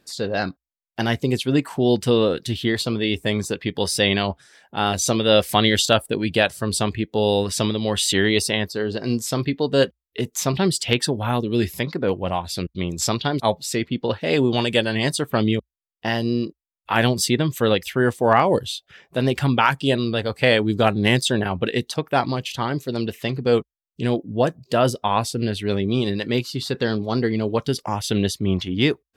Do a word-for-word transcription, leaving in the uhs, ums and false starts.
to them. And I think it's really cool to to hear some of the things that people say, you know, uh, some of the funnier stuff that we get from some people, some of the more serious answers, and some people that it sometimes takes a while to really think about what awesome means. Sometimes I'll say people, hey, we want to get an answer from you. And I don't see them for like three or four hours. Then they come back again and like, okay, we've got an answer now. But it took that much time for them to think about, you know, what does awesomeness really mean? And it makes you sit there and wonder, you know, what does awesomeness mean to you?